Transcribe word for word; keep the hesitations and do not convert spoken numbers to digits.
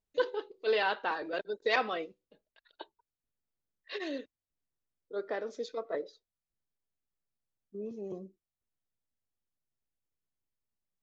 Falei, ah, tá, agora você é a mãe. Trocaram seus papéis. Uhum.